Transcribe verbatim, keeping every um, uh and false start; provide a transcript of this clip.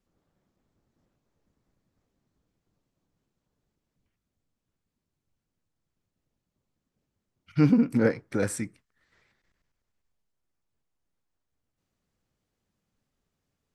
Ouais, classique.